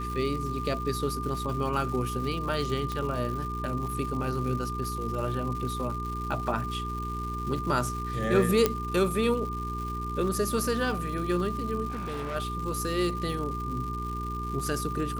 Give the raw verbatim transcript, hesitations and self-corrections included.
fez de que a pessoa se transforme em uma lagosta. Nem mais gente ela é, né? Ela não fica mais no meio das pessoas, ela já é uma pessoa à parte. Muito massa. É. Eu vi, eu vi um... Eu não sei se você já viu, e eu não entendi muito bem. Eu acho que você tem um, um senso crítico